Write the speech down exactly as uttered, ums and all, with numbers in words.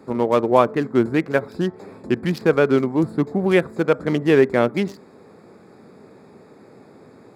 On aura droit à quelques éclaircies et puis ça va de nouveau se couvrir cet après-midi avec un risque